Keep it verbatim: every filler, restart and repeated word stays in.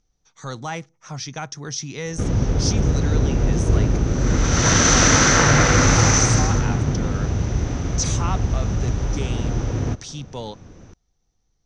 her life, how she got to where she is. She literally is like sought after, top of the game people.